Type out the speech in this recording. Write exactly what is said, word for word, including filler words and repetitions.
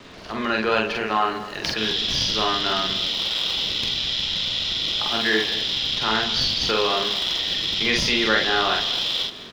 I'm gonna go ahead and turn it on. It's gonna, this is on um, one hundred times, so um, you can see right now I